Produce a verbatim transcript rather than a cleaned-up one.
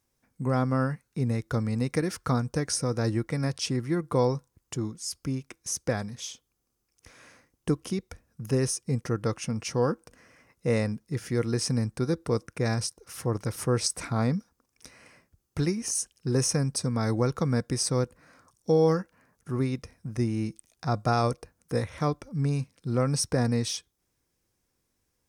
Grammar in a communicative context so that you can achieve your goal to speak Spanish. To keep this introduction short, and if you're listening to the podcast for the first time, please listen to my welcome episode or read the About the Help Me Learn Spanish